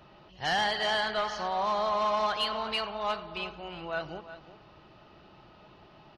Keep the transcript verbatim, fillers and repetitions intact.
هذا بصائر من ربكم وهدى